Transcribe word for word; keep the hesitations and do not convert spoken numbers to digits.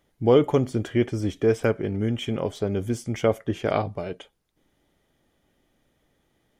Moll konzentrierte sich deshalb in München auf seine wissenschaftliche Arbeit.